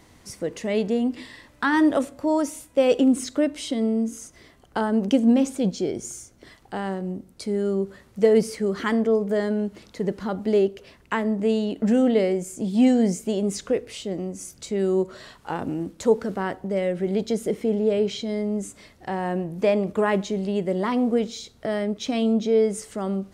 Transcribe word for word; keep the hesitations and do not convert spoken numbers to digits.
for trading. And of course, their inscriptions um, give messages um, to those who handle them, to the public, and the rulers use the inscriptions to um, talk about their religious affiliations. Um, then gradually the language um, changes from